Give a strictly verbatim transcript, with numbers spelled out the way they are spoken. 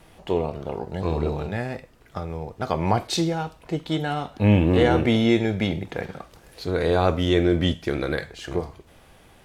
ことなんだろうね、これはね。あのなんか町屋的な エアビーエヌビー みたいな、うんうんうん、それ エアビーエヌビー って呼んだね、宿泊